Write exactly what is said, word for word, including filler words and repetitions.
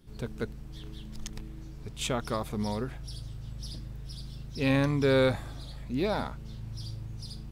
Took the, the chuck off the motor. And uh, yeah,